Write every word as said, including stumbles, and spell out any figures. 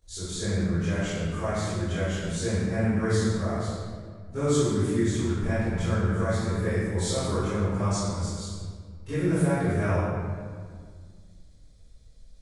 So sin and rejection of Christ to rejection of sin and embracing Christ. Those who refuse to repent and turn to Christ in faith will suffer eternal consequences. Given the fact of hell,